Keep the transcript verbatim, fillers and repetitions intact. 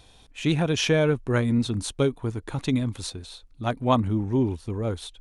She had a share of brains and spoke with a cutting emphasis, like one who ruled the roast.